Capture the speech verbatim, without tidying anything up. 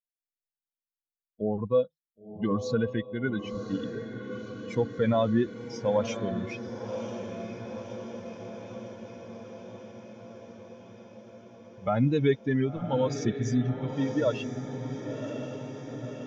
Orada görsel efektleri de çok iyiydi. Çok fena bir savaş dönmüştü. Ben de beklemiyordum ama sekizinci kapıyı bir açtım.